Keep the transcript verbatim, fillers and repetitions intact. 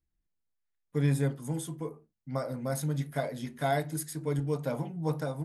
Por exemplo, vamos supor uma máxima de, ca- de cartas que você pode botar. Vamos botar, vamos